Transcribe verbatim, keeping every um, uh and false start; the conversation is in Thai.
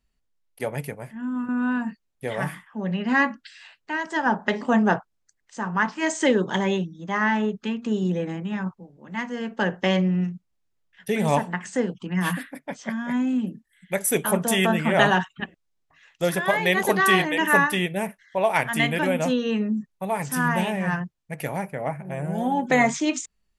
เกี่ยวไหมเกี่ยวไหมอ๋อเกี่ยวไหมค่ะโหนี่ถ้าน่าจะแบบเป็นคนแบบสามารถที่จะสืบอะไรอย่างนี้ได้ได้ดีเลยนะเนี่ยโหน่าจะเปิดเป็นจริงเหรอ บริษัทนักสืบดีไหมคะใช่ นักสืบคนจีนเอาตัวตนอย่างนี้เหรอของแต่ละโดยเฉใช่พาะเน้นน่าจะได้คนจีนเน้นคนเลยนะคะจีนนะเพราะเราอ่านจีนอันนั้นได้ด้วยเนาะคนจีนเพราะเราอ่านใช่จีนได้อะค่ะนะเกี่ยวว่าเกี่ยวว่าโอ้อ่าเป็นอาชีพ